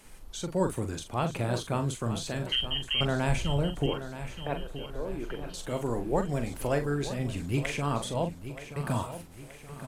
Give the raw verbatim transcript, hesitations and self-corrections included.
Support for this podcast comes from San Francisco International Airport. At Porto, you can discover award-winning flavors and unique shops all week off.